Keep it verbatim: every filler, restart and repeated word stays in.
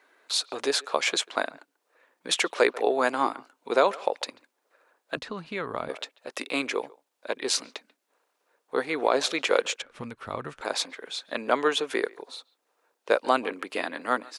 of this cautious plan, Mister Claypole went on, without halting, until he arrived at the Angel at Islington, where he wisely judged from the crowd of passengers and numbers of vehicles that London began in earnest.